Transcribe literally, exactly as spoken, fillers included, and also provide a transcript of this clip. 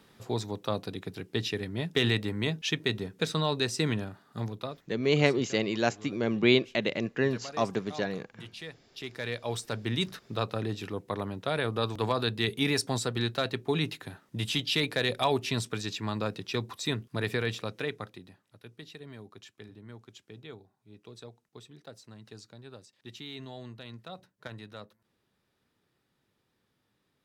A fost votată de către P C R M, P L D M și P D. Personal de asemenea am votat. The mayhem is an elastic membrane at the entrance of the vagina. De ce cei care au stabilit data alegerilor parlamentare au dat dovadă de irresponsabilitate politică? De ce cei care au cincisprezece mandate, cel puțin, mă refer aici la trei partide, atât P C R M-ul, cât și P L D M-ul, cât și P D-ul, ei toți au posibilitatea să înainteze candidați. De ce ei nu au înaintat candidat